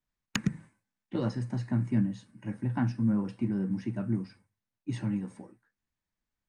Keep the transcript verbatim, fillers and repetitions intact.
Todas estas canciones reflejan su nuevo estilo de música blues y sonido folk.